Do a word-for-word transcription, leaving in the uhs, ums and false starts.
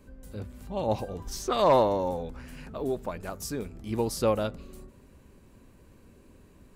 False. So, uh, we'll find out soon. Evil Soda